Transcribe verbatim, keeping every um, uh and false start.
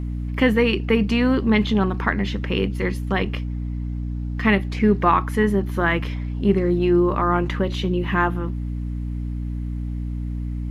because they, they do mention on the partnership page, there's like kind of two boxes. It's like either you are on Twitch and you have a